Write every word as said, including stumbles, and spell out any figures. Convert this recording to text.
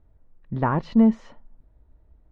largeness,